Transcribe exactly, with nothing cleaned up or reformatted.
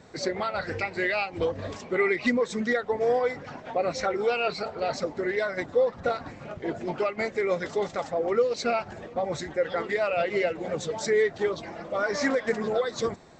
Semanas que están llegando, pero elegimos un día como hoy para saludar a las autoridades de Costa, eh, puntualmente los de Costa Fabulosa. Vamos a intercambiar ahí algunos obsequios para decirle que en Uruguay son